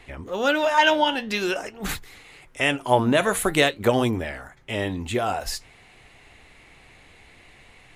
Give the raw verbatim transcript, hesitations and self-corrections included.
I don't want to do that. And I'll never forget going there and just